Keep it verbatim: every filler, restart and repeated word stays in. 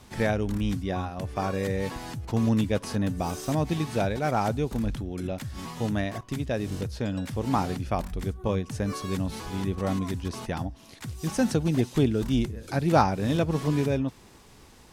creare un media o fare comunicazione e basta, ma utilizzare la radio come tool, come attività di educazione non formale, di fatto, che è poi il senso dei nostri dei programmi che gestiamo. Il senso quindi è quello di arrivare nella profondità del nostro